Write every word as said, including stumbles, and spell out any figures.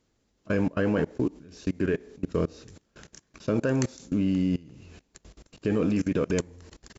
I I might put a cigarette because sometimes we cannot live without them.